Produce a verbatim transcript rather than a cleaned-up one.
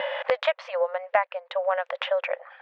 The gypsy woman beckoned to one of the children.